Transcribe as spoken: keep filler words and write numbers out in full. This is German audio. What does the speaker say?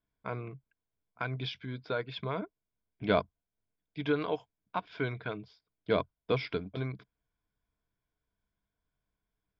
an, angespült, sag ich mal, Ja, die du dann auch abfüllen kannst. ja, das stimmt. Von dem